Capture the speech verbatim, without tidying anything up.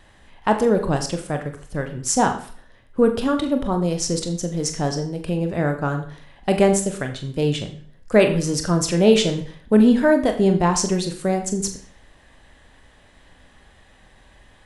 at the request of Frederick the Third himself, who had counted upon the assistance of his cousin, the King of Aragon, against the French invasion. Great was his consternation when he heard that the ambassadors of France and Spain